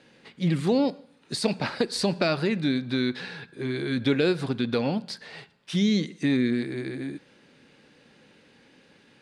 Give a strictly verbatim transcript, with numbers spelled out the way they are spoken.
ils vont s'emparer de, de, euh, de l'œuvre de Dante qui... Euh,